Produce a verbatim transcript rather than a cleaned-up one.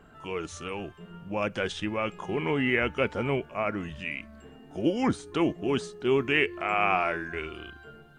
こそ、私はこの館の主、ゴーストホストである。